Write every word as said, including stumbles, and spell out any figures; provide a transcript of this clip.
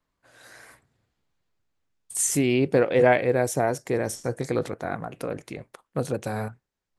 Sí, pero era era Sasuke, era Sasuke que lo trataba mal todo el tiempo. Lo trataba